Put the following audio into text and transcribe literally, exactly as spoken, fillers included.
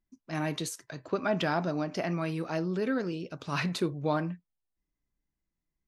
and I just, I quit my job. I went to N Y U. I literally applied to one